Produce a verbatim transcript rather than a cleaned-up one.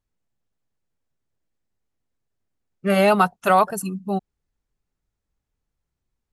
É uma troca assim com